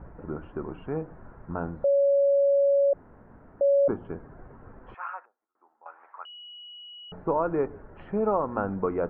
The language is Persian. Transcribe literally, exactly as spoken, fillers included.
داشته باشه منظور بشه. چه هدفی دنبال میکنه؟ سواله چرا من باید